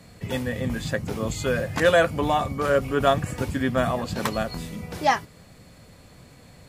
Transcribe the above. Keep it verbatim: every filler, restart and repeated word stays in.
in, in de sector. Dus uh, heel erg bedankt dat jullie mij alles hebben laten zien. Ja.